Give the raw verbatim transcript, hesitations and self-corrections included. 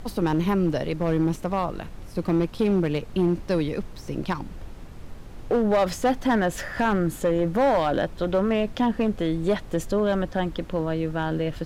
Vad som än händer i borgmästarvalet så kommer Kimberly inte att ge upp sin kamp. Oavsett hennes chanser i valet, och de är kanske inte jättestora med tanke på vad Uvalde är för